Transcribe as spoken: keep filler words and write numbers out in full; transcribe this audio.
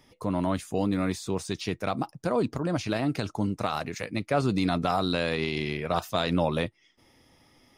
non ho i fondi, non ho risorse, eccetera. Ma però il problema ce l'hai anche al contrario, cioè nel caso di Nadal e Rafa e Nole,